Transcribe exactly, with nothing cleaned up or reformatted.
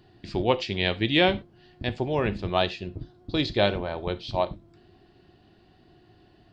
for watching our video, and for more information please go to our website